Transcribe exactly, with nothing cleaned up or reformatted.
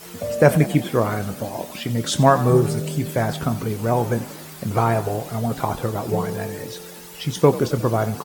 Stephanie keeps her eye on the ball. She makes smart moves that keep Fast Company relevant and viable, and I want to talk to her about why that is. She's focused on providing